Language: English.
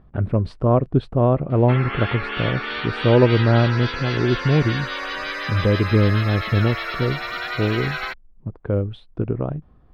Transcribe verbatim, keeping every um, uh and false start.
and from star to star along the track of stars, the soul of a man may travel with more ease, and though the journey lies no more straight forward, but curves to the right.